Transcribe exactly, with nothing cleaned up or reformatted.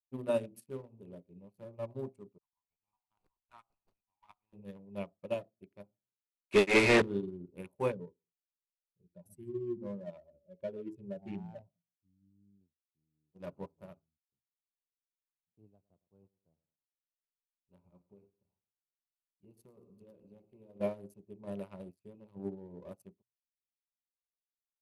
una adicción de la que no se habla mucho, pero es una práctica, que es el, el juego, el casino, la, acá le dicen la Ah, timba, sí, sí, el apostar, totalmente. Sí, las apuestas. las apuestas. Y eso, ya, ya que hablaba de ese tema de las adicciones, hubo hace